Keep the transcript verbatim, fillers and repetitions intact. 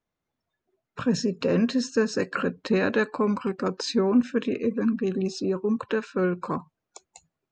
Präsident ist der Sekretär der Kongregation für die Evangelisierung der Völker.